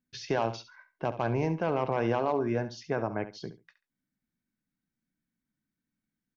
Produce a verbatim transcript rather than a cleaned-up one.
judicials depenien de la Reial Audiència de Mèxic.